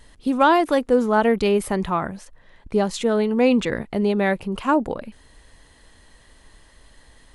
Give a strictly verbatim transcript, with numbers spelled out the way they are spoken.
He rides like those latter-day centaurs, the Australian Ranger and the American cowboy.